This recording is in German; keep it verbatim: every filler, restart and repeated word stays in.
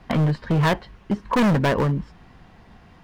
Industrie hat, ist Kunde bei uns.